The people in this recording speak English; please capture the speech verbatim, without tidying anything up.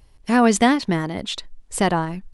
"How is that managed?" said I.